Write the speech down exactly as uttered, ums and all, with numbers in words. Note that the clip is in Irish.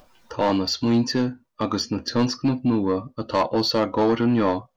Tá na smaointe agus na tionscnamh nua atá os ar gcomhair inniu